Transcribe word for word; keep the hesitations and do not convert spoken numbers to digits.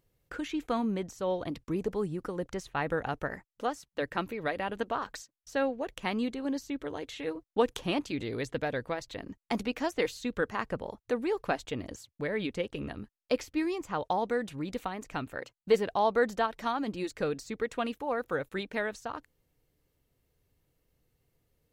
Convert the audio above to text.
cushy foam midsole, and breathable eucalyptus fiber upper. Plus, they're comfy right out of the box. So what can you do in a super light shoe? What can't you do is the better question. And because they're super packable, the real question is, where are you taking them? Experience how Allbirds redefines comfort. Visit allbirds dot com and use code super twenty-four for a free pair of socks.